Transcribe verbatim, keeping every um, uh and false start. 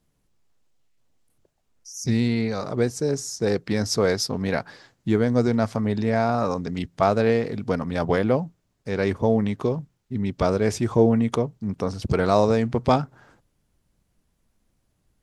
Sí, a veces eh, pienso eso. Mira, yo vengo de una familia donde mi padre, el- bueno, mi abuelo era hijo único y mi padre es hijo único. Entonces, por el lado de mi papá,